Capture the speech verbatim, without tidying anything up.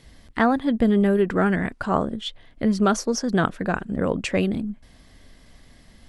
Allen had been a noted runner at college, and his muscles had not forgotten their old training.